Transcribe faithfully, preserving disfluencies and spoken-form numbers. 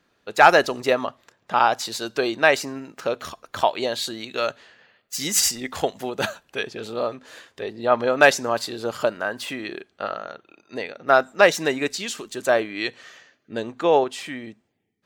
夹在中间嘛，它其实对耐心和考考验是一个极其恐怖的，对，就是说，对，你要没有耐心的话，其实是很难去呃那个。那耐心的一个基础就在于能够去